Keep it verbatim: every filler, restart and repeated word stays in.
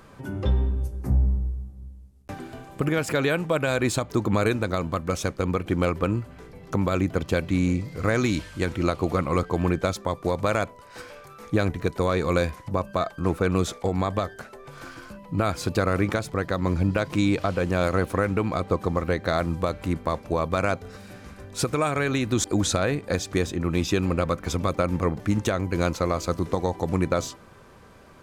Pendengar sekalian, pada hari Sabtu kemarin tanggal empat belas September di Melbourne kembali terjadi rally yang dilakukan oleh komunitas Papua Barat yang diketuai oleh Bapak Novenus Omabak. Nah, secara ringkas mereka menghendaki adanya referendum atau kemerdekaan bagi Papua Barat. Setelah rally itu usai, S B S Indonesia mendapat kesempatan berbincang dengan salah satu tokoh komunitas